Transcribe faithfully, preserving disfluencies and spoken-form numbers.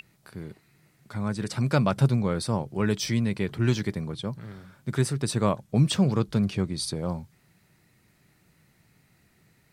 그 강아지를 잠깐 맡아둔 거여서 원래 주인에게 돌려주게 된 거죠. 음. 근데 그랬을 때 제가 엄청 울었던 기억이 있어요.